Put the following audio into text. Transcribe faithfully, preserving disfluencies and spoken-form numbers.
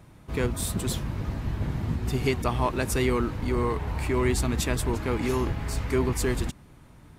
Workouts just to hit the hot. Let's say you're you're curious on a chest workout, you'll Google search it.